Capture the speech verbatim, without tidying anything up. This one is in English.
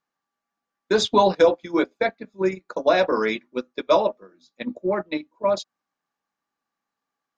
This will help you effectively collaborate with developers and coordinate cross